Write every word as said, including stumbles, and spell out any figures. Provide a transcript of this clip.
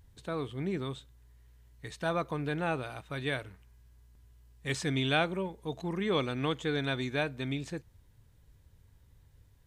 Estados Unidos, estaba condenada a fallar. Ese milagro ocurrió la noche de Navidad de mil setecientos